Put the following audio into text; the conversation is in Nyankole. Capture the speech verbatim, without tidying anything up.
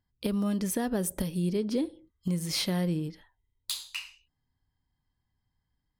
Emondi zaaba zitahiire gye nizisharira.